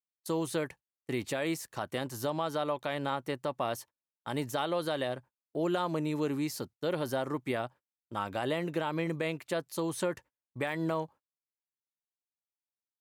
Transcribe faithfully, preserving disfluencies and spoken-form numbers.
चवसठ त्रेचाळीस खात्यांत जमा जालो काय ना तें तपास, आनी जालो जाल्यार ओला मनी वरवीं सत्तर हजार रुपया नागालँड ग्रामीण बँक च्या चवसठ ब्याण्णव